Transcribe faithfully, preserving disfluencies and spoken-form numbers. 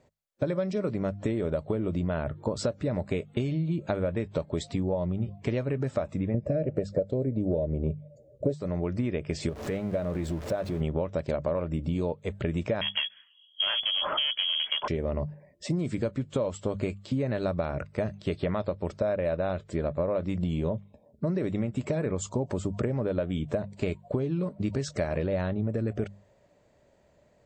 Dall'Evangelo di Matteo e da quello di Marco sappiamo che egli aveva detto a questi uomini che li avrebbe fatti diventare pescatori di uomini. Questo non vuol dire che si ottengano risultati ogni volta che la parola di Dio è predicata. Significa piuttosto che chi è nella barca, chi è chiamato a portare ad altri la parola di Dio, non deve dimenticare lo scopo supremo della vita, che è quello di pescare le anime delle persone.